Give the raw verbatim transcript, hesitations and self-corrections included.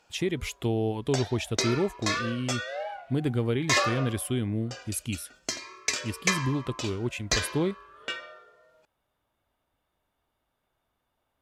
череп, что тоже хочет татуировку, и мы договорились, что я нарисую ему эскиз. Эскиз был такой, очень простой.